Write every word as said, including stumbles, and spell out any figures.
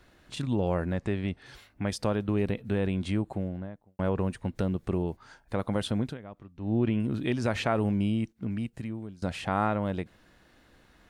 de lore, né? Teve uma história do, Eren, do Erendil com, né, com o Elrond contando pro... Aquela conversa foi muito legal pro Durin. Eles acharam o, Mi, o Mithril, eles acharam... Ele...